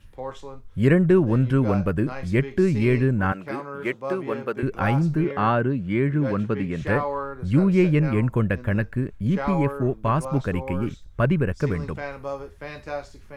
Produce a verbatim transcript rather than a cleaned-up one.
இரண்டு ஒன்று ஒன்பது எட்டு ஏழு நான்கு எட்டு ஒன்பது ஐந்து ஆறு ஏழு ஒன்பது என்ற யூஏஎன் எண் கொண்ட கணக்கு இபிஎஃப்ஓ பாஸ்புக் அறிக்கையை பதிவிறக்க வேண்டும்.